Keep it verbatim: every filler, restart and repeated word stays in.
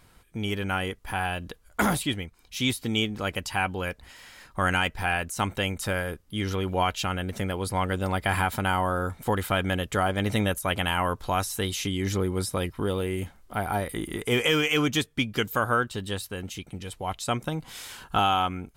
need an iPad. Excuse me. She used to need like a tablet or an iPad, something to usually watch on anything that was longer than like a half an hour, forty-five minute drive. Anything that's like an hour plus, they, she usually was like really, I, I it, it, it would just be good for her to just, then she can just watch something. Um,